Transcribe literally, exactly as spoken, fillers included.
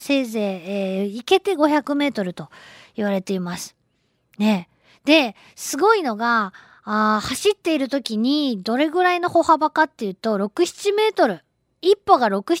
せいぜい、えー、行けてごひゃくメートルと言われています。ね。で、すごいのが、あ走っている時にどれぐらいの歩幅かっていうと、ろく、ななメートル。一歩がろく、な